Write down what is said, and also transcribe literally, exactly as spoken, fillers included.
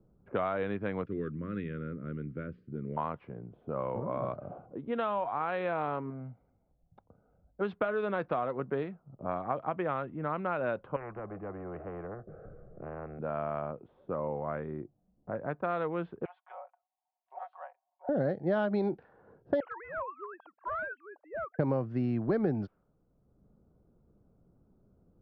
Sky, anything with the word money in it, I'm invested in watching. So, uh, you know, I um, it was better than I thought it would be. Uh, I'll, I'll be honest. You know, I'm not a total W W E hater, and uh, so I, I, I thought it was it was good. It was great. All right. Yeah. I mean, thank some of the women's